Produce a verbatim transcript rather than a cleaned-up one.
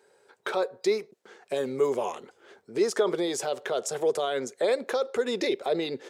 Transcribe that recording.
Cut deep and move on. These companies have cut several times and cut pretty deep. I mean,